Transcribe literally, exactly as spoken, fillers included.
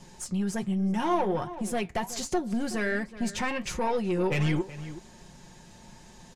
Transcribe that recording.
And he was like, no. He's like, that's just a loser. He's trying to troll you. And you...